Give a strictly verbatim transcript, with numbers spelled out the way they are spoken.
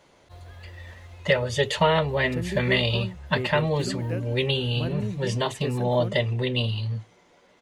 There was a time when, for me, a camel's whinnying was nothing more than whinnying.